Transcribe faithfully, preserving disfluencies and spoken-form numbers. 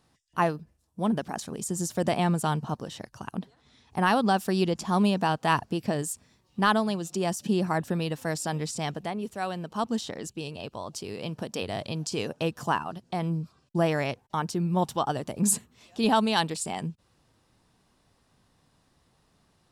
I one of the press releases is for the Amazon Publisher Cloud. And I would love for you to tell me about that, because not only was D S P hard for me to first understand, but then you throw in the publishers being able to input data into a cloud and layer it onto multiple other things. Can you help me understand?